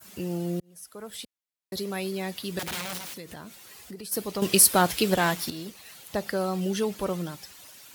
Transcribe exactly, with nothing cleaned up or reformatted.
skoro všichni, kteří mají nějaký background ze světa, když se potom i zpátky vrátí, tak můžou porovnat.